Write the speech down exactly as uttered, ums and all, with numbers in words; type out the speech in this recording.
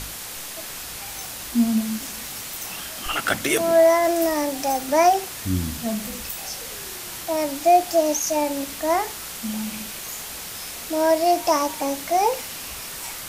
అలా కట్టి డెబ్బై రద్దు చేశాక మోరీ తాతకు